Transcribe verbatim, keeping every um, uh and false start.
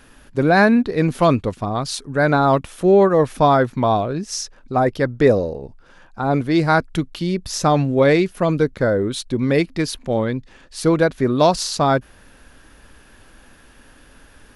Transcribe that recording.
The land in front of us ran out four or five miles like a bill, and we had to keep some way from the coast to make this point so that we lost sight